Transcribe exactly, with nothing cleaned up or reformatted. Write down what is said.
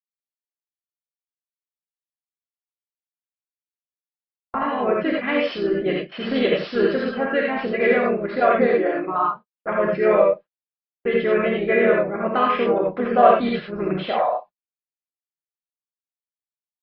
啊，我最开始也其实也是，就是他最开始那个任务不是要认人吗？然后只有对只有那一个任务，然后当时我不知道地图怎么调，